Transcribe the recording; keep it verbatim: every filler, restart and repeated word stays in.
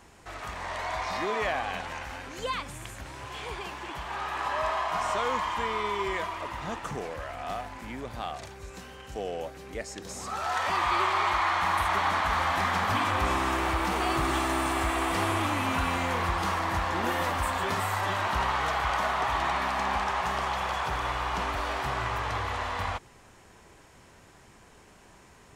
Julianne. Yes! Sophie Pecora, you have four yeses.